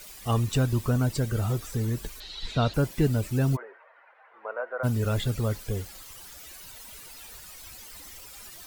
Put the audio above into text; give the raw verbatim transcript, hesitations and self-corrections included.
आमच्या दुकानाच्या ग्राहक सेवेत सातत्य नसल्यामुळे मला जरा निराशाच वाटतंय.